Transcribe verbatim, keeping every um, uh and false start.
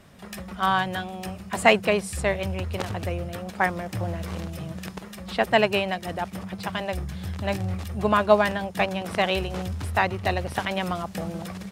uh, ng, aside kay Sir Enrique Nakadayo na yung farmer po natin ngayon. Siya talaga yung nag-adapt at saka nag, nag, gumagawa ng kanyang sariling study talaga sa kanyang mga puno.